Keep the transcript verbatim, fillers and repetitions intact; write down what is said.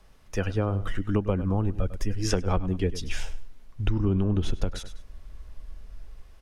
Teria inclut globalement les bactéries à Gram négatif, d'où le nom de ce taxon.